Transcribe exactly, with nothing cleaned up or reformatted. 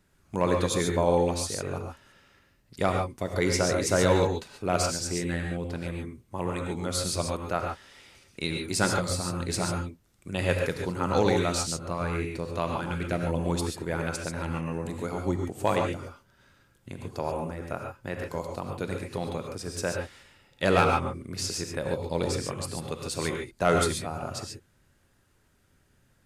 mulla oli tosi hyvä olla siellä. Ja vaikka isä, isä ei ollut läsnä siinä ja muuta, niin mä haluan niin myös sen sanoa, että isän kanssahan, isähän ne hetket, kun hän oli läsnä tai tota, aina mitä mulla on muistikuvia hänestä, niin hän on ollut niin kuin ihan huippufaija niin kuin tavallaan meitä, meitä kohtaan, mutta jotenkin tuntuu, että sit se elämä, missä sitten oli silloin, niin tuntuu, että se oli täysin väärää.